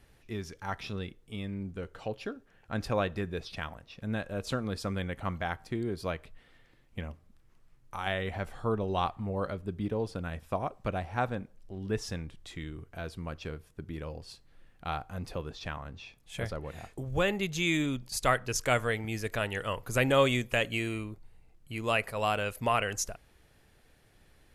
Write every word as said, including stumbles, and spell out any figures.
is actually in the culture until I did this challenge. And that, that's certainly something to come back to, is like, you know, I have heard a lot more of the Beatles than I thought, but I haven't listened to as much of the Beatles uh, until this challenge sure. as I would have. When did you start discovering music on your own? Because I know you that you you like a lot of modern stuff.